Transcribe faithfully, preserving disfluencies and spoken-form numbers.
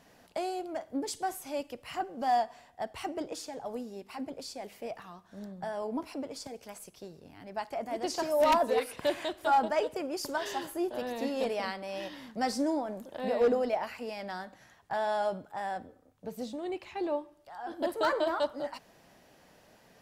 ايه مش بس هيك، بحب بحب الاشياء القويه، بحب الاشياء الفاقعه، آه وما بحب الاشياء الكلاسيكيه، يعني بعتقد هذا الشيء واضح. فبيتي بيشبه شخصيتي كثير، يعني مجنون بيقولوا لي احيانا. آه آه بس جنونك حلو. بتمنى.